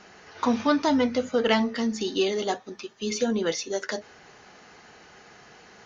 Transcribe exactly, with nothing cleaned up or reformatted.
Conjuntamente fue Gran Canciller de la Pontificia Universidad Católica.